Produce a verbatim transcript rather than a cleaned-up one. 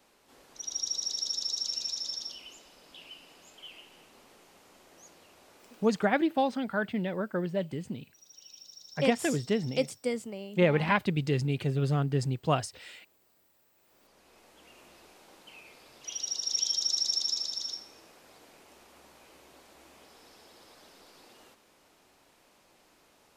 Was Gravity Falls on Cartoon Network or was that Disney? I it's, guess it was Disney. It's Disney. Yeah, yeah, it would have to be Disney because it was on Disney Plus.